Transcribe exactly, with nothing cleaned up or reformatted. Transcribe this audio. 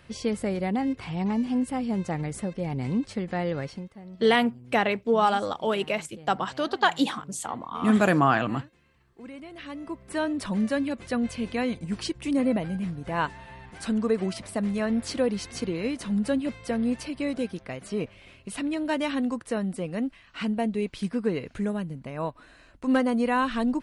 시에서 일하는 다양한 행사 현장을 소개하는 출발 워싱턴. Länkkäripuolella oikeasti tapahtuu tota ihan samaa. ympäri maailma. 올해는 한국전 정전협정 체결 육십 주년을 맞는 해입니다. 천구백오십삼 년 칠월 이십칠일 정전협정이 체결되기까지 삼 년간의 한국전쟁은 한반도의 비극을 불러왔는데요. 뿐만 아니라 한국